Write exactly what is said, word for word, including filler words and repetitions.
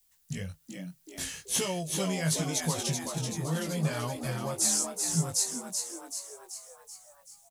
Yeah, yeah, yeah. So, so let me ask you this question: where are they now, and what's what's